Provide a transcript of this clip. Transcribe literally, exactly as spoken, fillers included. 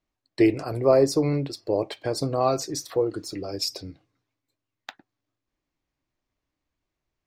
Den Anweisungen des Bordpersonals ist Folge zu leisten.